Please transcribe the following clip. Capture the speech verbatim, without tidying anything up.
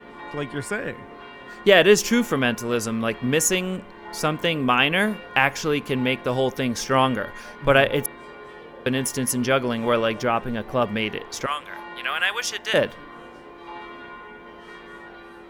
like you're saying. Yeah, it is true for mentalism. Like missing something minor actually can make the whole thing stronger. But I, it's an instance in juggling where like dropping a club made it stronger, you know, and I wish it did.